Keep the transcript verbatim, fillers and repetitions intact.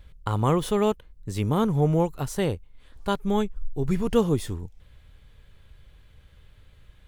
আমাৰ ওচৰত যিমান হোমৱৰ্ক আছে তাত মই অভিভূত হৈছোঁ।